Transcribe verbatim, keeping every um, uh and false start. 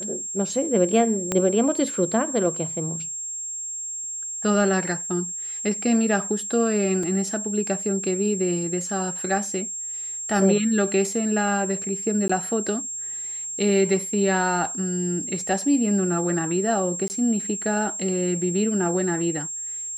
no sé, deberían, deberíamos disfrutar de lo que hacemos. Toda la razón. Es que, mira, justo en, en esa publicación que vi de, de esa frase, Sí, también lo que es en la descripción de la foto, eh, decía, mm, ¿estás viviendo una buena vida o qué significa eh, vivir una buena vida?